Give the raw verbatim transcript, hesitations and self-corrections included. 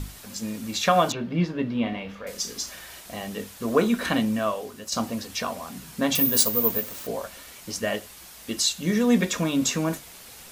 And these chelons are, these are the D N A phrases. And the way you kind of know that something's a chelon, mentioned this a little bit before, is that it's usually between two and